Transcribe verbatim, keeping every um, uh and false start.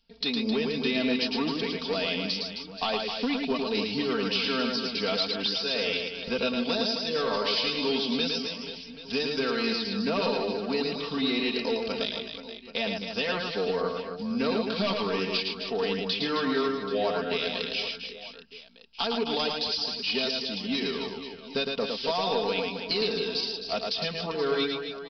Wind damage roofing claims, I frequently hear insurance adjusters say that unless there are shingles missing, then there is no wind-created opening, and therefore no coverage for interior water damage. I would like to suggest to you that the following is a temporary